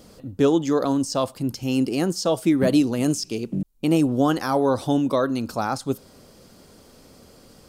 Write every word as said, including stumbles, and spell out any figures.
Build your own self-contained and selfie-ready landscape in a one-hour home gardening class with